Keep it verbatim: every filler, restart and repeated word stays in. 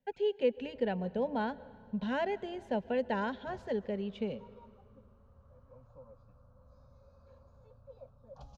આથી કેટલીક રમતોમાં ભારતે સફળતા હાંસલ કરી છે.